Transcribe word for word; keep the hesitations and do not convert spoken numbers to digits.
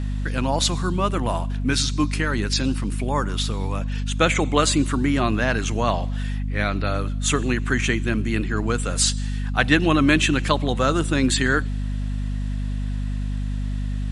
and also her mother-in-law, Missus Bucari. It's in from Florida, so uh, special blessing for me on that as well, and uh, certainly appreciate them being here with us. I did want to mention a couple of other things here.